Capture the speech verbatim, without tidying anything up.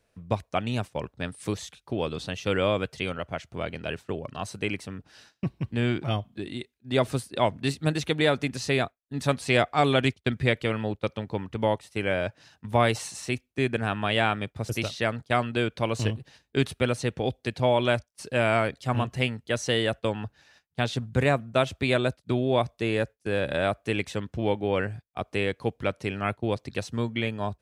battar ner folk med en fuskkod och sen kör över trehundra pers på vägen därifrån. Alltså det är liksom nu ja. jag får, ja, det, men det ska bli alltid intressant, intressant att se. Alla rykten pekar mot att de kommer tillbaka till eh, Vice City, den här Miami-pastischen. Kan det uttala sig, mm. utspela sig på åttiotalet? Eh, kan mm. man tänka sig att de kanske breddar spelet då, att det, är ett, att det liksom pågår, att det är kopplat till narkotikasmuggling och att